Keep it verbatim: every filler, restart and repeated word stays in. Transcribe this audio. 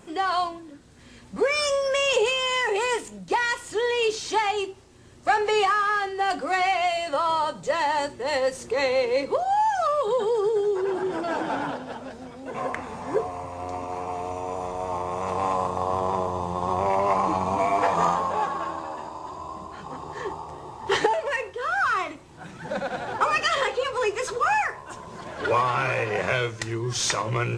Down. Bring me here his ghastly shape, from beyond the grave of death escape. Why have you summoned